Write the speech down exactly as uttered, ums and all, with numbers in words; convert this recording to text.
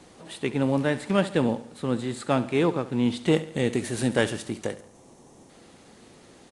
指摘の問題につきましても、その事実関係を確認して、適切に対処していきたいと